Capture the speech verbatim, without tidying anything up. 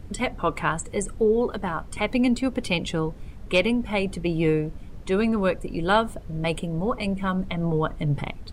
Tap podcast is all about tapping into your potential, getting paid to be you, doing the work that you love, making more income and more impact.